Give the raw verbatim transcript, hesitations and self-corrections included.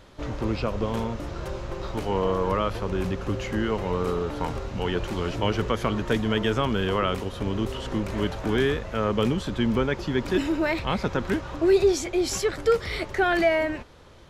pour le jardin, pour euh, voilà, faire des, des clôtures, enfin euh, bon il y a tout, je ne vais pas faire le détail du magasin mais voilà grosso modo tout ce que vous pouvez trouver. Euh, bah nous c'était une bonne activité. Ouais. Hein, ça t'a plu? Oui, et surtout quand le...